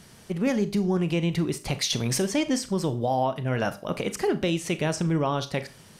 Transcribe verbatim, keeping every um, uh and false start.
I really do want to get into is texturing. So say this was a wall in our level. Okay, it's kind of basic, it has some mirage text.